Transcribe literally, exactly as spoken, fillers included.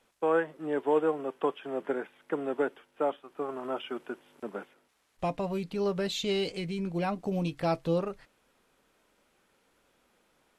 Той ни е водил на точен адрес към небето, царството на нашия Отец Небесен. Папа Войтила беше един голям комуникатор.